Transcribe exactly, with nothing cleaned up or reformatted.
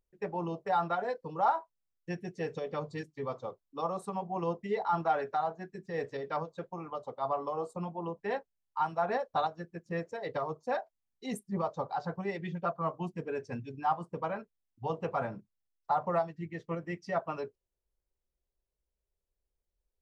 বলতে আন্দারে তোমরা যেতে চেয়েছো, এটা হচ্ছে স্ত্রীবাচক। লরসনো বলতে আন্দারে তারা যেতে চেয়েছে, এটা হচ্ছে পুরুষবাচক। আবার লরসনো বলতে আন্দারে তারা যেতে চেয়েছে, এটা হচ্ছে স্ত্রীবাচক। আশা করি এই বিষয়টা আপনারা বুঝতে পেরেছেন। যদি না বুঝতে পারেন বলতে পারেন, তারপরে আমি জিজ্ঞেস করে দেখছি আপনাদের।